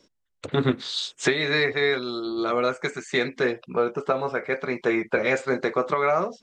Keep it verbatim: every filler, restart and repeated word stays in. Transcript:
Sí, sí, sí, la verdad es que se siente. Ahorita estamos aquí a treinta y tres, treinta y cuatro grados